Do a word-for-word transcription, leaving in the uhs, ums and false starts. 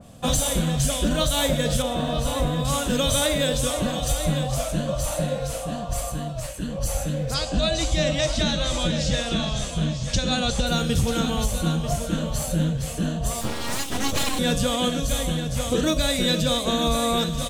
رقای جان رقای جان من کلی گریه کردم آن شعرها که برات دارم میخونم رقای جان رقای جان